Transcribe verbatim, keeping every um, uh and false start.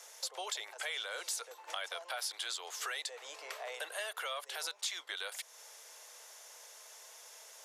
Transporting payloads, either passengers or freight, an aircraft has a tubular